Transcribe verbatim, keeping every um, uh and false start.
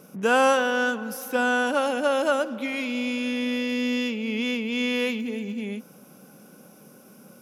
دستم گیر